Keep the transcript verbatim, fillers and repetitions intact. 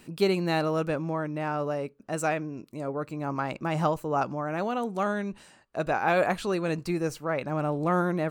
getting that a little bit more now, like as I'm, you know, working on my, my health a lot more, and I want to learn about, I actually want to do this right. And I want to learn